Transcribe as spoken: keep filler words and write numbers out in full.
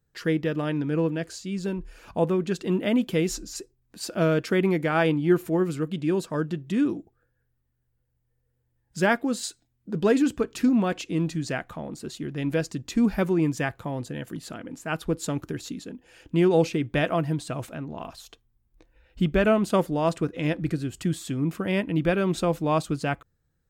trade deadline in the middle of next season. Although just in any case, uh, trading a guy in year four of his rookie deal is hard to do. Zach was, the Blazers put too much into Zach Collins this year. They invested too heavily in Zach Collins and Anfernee Simons. That's what sunk their season. Neil Olshey bet on himself and lost. He bet on himself lost with Ant because it was too soon for Ant, and he bet on himself lost with Zach